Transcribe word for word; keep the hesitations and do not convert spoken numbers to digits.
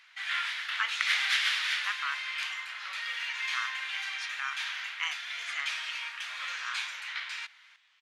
All'interno della parte nord-orientale dell'isola è presente un piccolo laser.